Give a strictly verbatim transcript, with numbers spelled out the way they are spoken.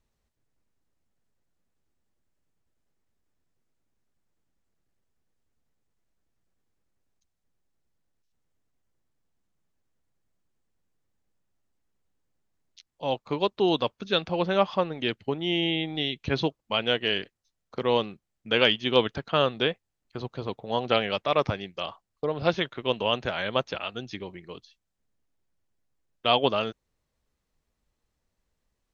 어, 그것도 나쁘지 않다고 생각하는 게 본인이 계속 만약에 그런 내가 이 직업을 택하는데 계속해서 공황장애가 따라다닌다. 그럼 사실 그건 너한테 알맞지 않은 직업인 거지. 라고 나는